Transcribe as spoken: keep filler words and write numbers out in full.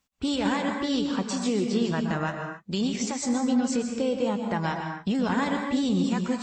ピーアールピーはちじゅうジー 型は、リニフサスのみの設定であったが、ユーアールピーにひゃく